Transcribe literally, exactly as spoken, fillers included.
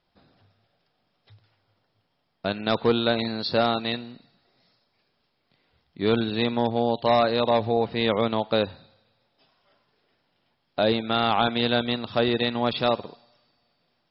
أن كل إنسان يلزمه طائره في عنقه، أي ما عمل من خير وشر